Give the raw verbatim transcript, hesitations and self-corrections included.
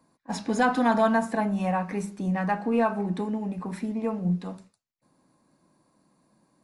Ha sposato una donna straniera, Cristina, da cui ha avuto un unico figlio muto.